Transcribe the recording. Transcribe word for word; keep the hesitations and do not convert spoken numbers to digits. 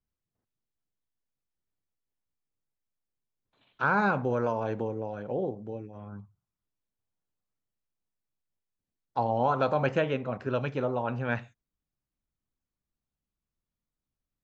อ่าบัวลอยบัวลอยโอ้บัวลอยอ๋อเราต้องไปแช่เย็นก่อนคือเราไม่กินร้อนๆใช่ไหม